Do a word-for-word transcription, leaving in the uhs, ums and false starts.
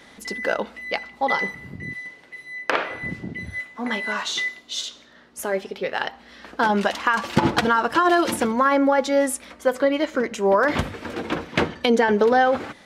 to go. Yeah, hold on. Oh my gosh. Shh. Sorry if you could hear that. Um, but half of an avocado, some lime wedges. So that's going to be the fruit drawer. And down below,